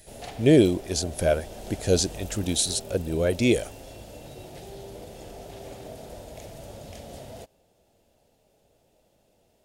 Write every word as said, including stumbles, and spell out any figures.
New is emphatic because it introduces a new idea.